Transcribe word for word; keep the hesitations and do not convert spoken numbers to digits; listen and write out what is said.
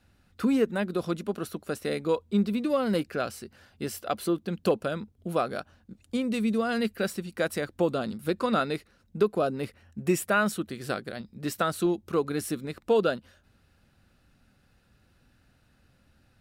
Tu jednak dochodzi po prostu kwestia jego indywidualnej klasy. Jest absolutnym topem, uwaga, w indywidualnych klasyfikacjach podań wykonanych, dokładnych dystansu tych zagrań, dystansu progresywnych podań.